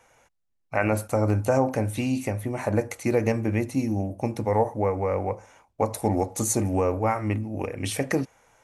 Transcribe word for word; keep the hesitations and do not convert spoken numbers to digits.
انا استخدمتها، وكان في كان في محلات كتيره جنب بيتي، وكنت بروح و و و وادخل واتصل و- واعمل، ومش فاكر